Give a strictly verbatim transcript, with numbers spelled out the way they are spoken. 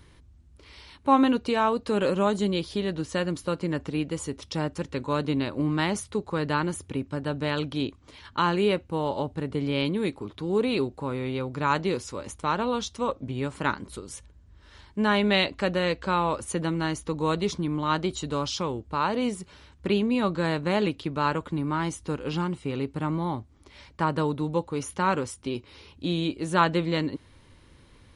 Pomenuti autor rođen je hiljadu sedamsto trideset četvrte. godine u mestu koje danas pripada Belgiji, ali je po opredeljenju i kulturi u kojoj je ugradio svoje stvaralaštvo bio Francuz. Naime, kada je kao sedamnaestogodišnji mladić došao u Pariz, primio ga je veliki barokni majstor Jean-Philippe Rameau, tada u dubokoj starosti i zadivljen